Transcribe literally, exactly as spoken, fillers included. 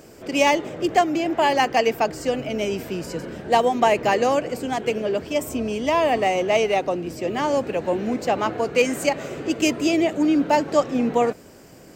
y también para la calefacción en edificios. La bomba de calor es una tecnología similar a la del aire acondicionado, pero con mucha más potencia y que tiene un impacto importante.